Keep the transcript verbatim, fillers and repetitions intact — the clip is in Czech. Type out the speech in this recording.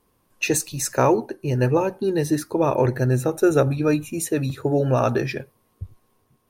Český skaut je nevládní nezisková organizace zabývající se výchovou mládeže.